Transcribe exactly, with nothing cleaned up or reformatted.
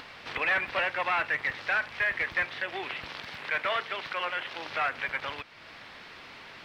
Donem per acabat aquest acte, que estem segurs que tots els que l'han escoltat de Catalunya